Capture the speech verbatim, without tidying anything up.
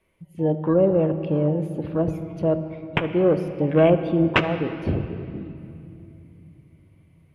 The Greville Kings first produced writing credit.